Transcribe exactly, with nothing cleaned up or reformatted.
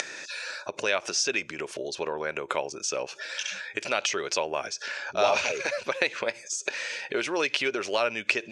A play off the city beautiful is what Orlando calls itself. It's not true. It's all lies. Uh, but anyways, it was really cute. There's a lot of new kittens